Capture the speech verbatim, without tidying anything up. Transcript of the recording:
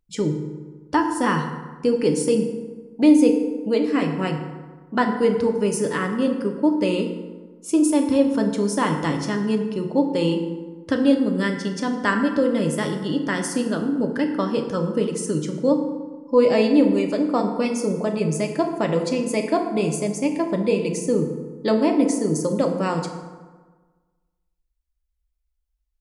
Chủ, tác giả Tiêu Kiện Sinh, biên dịch Nguyễn Hải Hoành, bản quyền thuộc về dự án nghiên cứu quốc tế. Xin xem thêm phần chú giải tại trang nghiên cứu quốc tế. Thập niên một nghìn chín trăm tám mươi tôi nảy ra ý nghĩ tái suy ngẫm một cách có hệ thống về lịch sử Trung Quốc. Hồi ấy nhiều người vẫn còn quen dùng quan điểm giai cấp và đấu tranh giai cấp để xem xét các vấn đề lịch sử, lồng ghép lịch sử sống động vào